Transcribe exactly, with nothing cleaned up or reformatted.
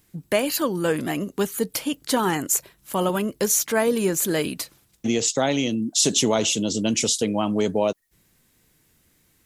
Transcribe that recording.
Battle looming with the tech giants following Australia's lead. The Australian situation is an interesting one whereby